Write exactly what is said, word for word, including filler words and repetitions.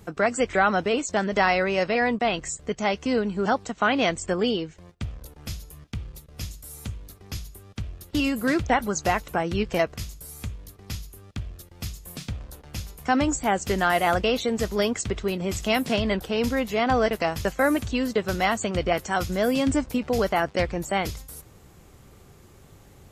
a Brexit drama based on the diary of Arron Banks, the tycoon who helped to finance the Leave E U group that was backed by UKIP. Cummings has denied allegations of links between his campaign and Cambridge Analytica, the firm accused of amassing the debt of millions of people without their consent.